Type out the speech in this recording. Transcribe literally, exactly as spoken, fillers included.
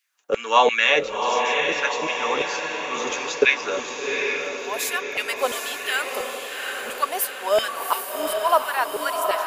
anual médio de sessenta e sete milhões nos últimos três anos. Poxa, é uma economia e tanto. No começo do ano, alguns colaboradores da